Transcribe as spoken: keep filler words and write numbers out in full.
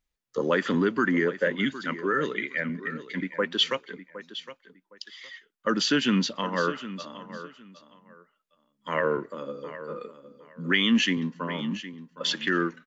the life and liberty of that youth temporarily, and, and it can be quite disruptive. Our decisions are are, are uh, uh, ranging from a secure